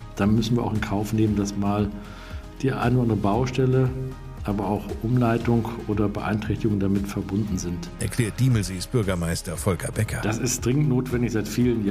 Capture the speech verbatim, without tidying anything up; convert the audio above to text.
dann müssen wir auch in Kauf nehmen, dass mal die eine oder andere Baustelle, aber auch Umleitung oder Beeinträchtigungen damit verbunden sind. Erklärt Diemelsees Bürgermeister Volker Becker. Das ist dringend notwendig seit vielen Jahren.